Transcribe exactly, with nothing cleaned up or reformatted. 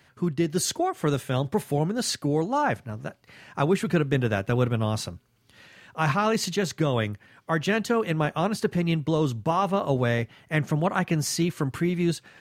who did the score for the film, performing the score live. Now, that I wish we could have been to that. That would have been awesome. I highly suggest going. Argento, in my honest opinion, blows Bava away, and from what I can see from previews,